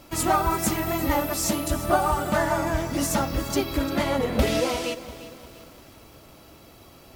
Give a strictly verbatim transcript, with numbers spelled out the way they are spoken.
These roads here they never seem to bode well. There's some predicament and we ain't